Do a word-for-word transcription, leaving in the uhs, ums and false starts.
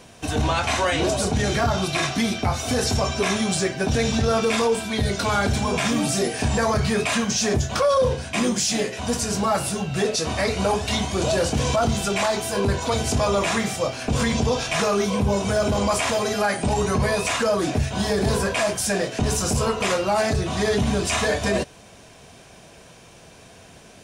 In my frames. With the beer goggles, the beat, I fist fuck the music. The thing we love the most, we inclined to abuse it. Now I give two shits, cool, new shit. This is my zoo, bitch, and ain't no keepers. Just bodies and mics and the quaint smell of reefer. Creeper, gully, you a rail on my scully like Mulder and Scully. Yeah, there's an X in it. It's a circle of lines, and yeah, you done stepped in it.